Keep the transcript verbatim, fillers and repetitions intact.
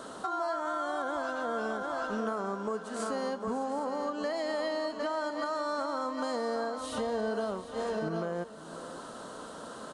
ना मुझसे भूलेगा ना मैं अशरफ मैं